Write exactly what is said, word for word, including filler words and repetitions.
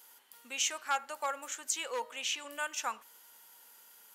বিশ্ব খাদ্য কর্মসূচি ও কৃষি উন্নয়ন